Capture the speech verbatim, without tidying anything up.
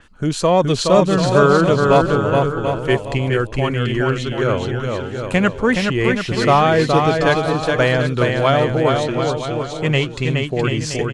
Who saw the southern herd of buffalo fifteen or twenty years ago can appreciate the size of the Texas band of wild horses in eighteen forty-six.